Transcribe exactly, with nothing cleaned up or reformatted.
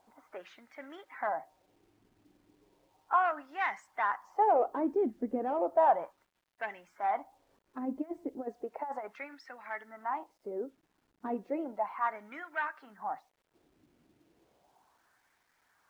to the station to meet her. Oh, yes, that's so. I did forget all about it, Bunny said. I guess it was because I dreamed so hard in the night, Sue. I dreamed I had a new rocking horse.